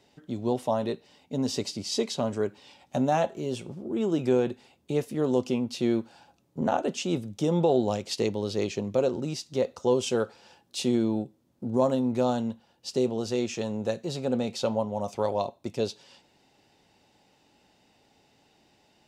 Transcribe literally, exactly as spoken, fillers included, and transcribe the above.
You will find it in the sixty-six hundred, and that is really good if you're looking to not achieve gimbal-like stabilization, but at least get closer to run-and-gun stabilization that isn't going to make someone want to throw up, because